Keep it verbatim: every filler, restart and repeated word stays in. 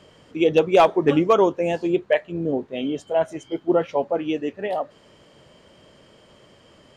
तो ये जब ये आपको डिलीवर होते हैं तो ये पैकिंग में होते हैं, ये इस तरह से इस पर पूरा शॉपर ये देख रहे हैं आप,